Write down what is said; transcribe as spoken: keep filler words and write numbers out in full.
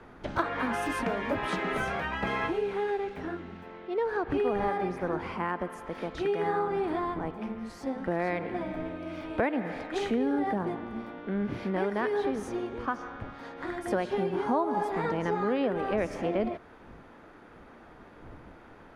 Uh-uh, Cicero, lip sheets. He had it coming. You know how people have these little habits that get you down, like burning. Burning with chew gum. Mm, no, not chew, pop. So I came home this one day and I'm really irritated.